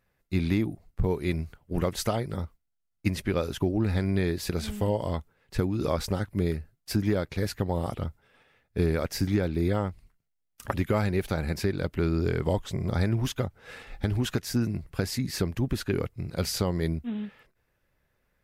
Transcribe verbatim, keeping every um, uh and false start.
elev på en Rudolf Steiner-inspireret skole. Han øh, sætter sig mm. for at tage ud og snakke med tidligere klassekammerater øh, og tidligere lærere. Og det gør han efter, at han selv er blevet øh, voksen. Og han husker, han husker tiden præcis som du beskriver den. Altså som en, mm.